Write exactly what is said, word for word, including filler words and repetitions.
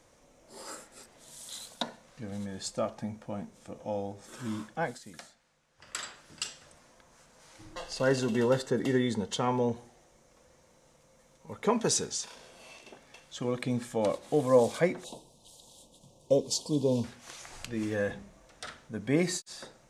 giving me the starting point for all three axes. Sides will be lifted either using a trammel or compasses. So we're looking for overall height, excluding the uh, the base,